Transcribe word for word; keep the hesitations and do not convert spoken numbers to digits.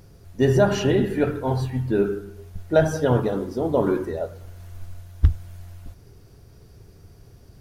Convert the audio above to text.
Des archers furent ensuite placés en garnison dans le théâtre.